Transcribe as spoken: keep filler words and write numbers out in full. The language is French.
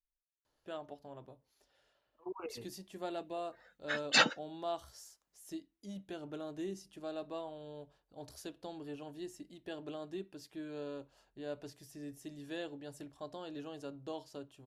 Super important là-bas. Parce que Ouais. si tu vas là-bas euh, en mars, c'est hyper blindé. Si tu vas là-bas en, entre septembre et janvier, c'est hyper blindé parce que, euh, y a, parce que c'est c'est l'hiver ou bien c'est le printemps et les gens ils adorent ça, tu